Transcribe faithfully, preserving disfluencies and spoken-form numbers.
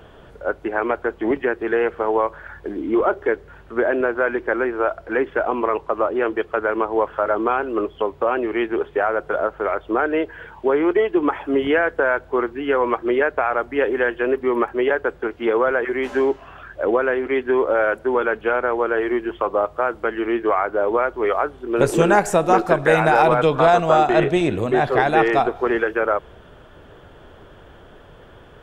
اتهامات التي وجهت إليه، فهو يؤكد بأن ذلك ليس ليس أمرا قضائيا بقدر ما هو فرمان من السلطان يريد استعادة الإرث العثماني، ويريد محميات كردية ومحميات عربية إلى جانبه ومحميات التركية، ولا يريد ولا يريد دول جارة ولا يريد صداقات، بل يريد عداوات ويعزز من. بس هناك صداقة بين أردوغان وأربيل، هناك علاقة.